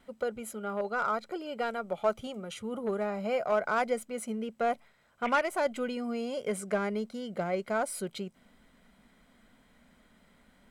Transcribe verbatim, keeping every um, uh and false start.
पर भी सुना होगा। आजकल ये गाना बहुत ही मशहूर हो रहा है और आज एसबीएस हिंदी पर हमारे साथ जुड़ी हुई हैं इस गाने की गायिका सुचित्रा।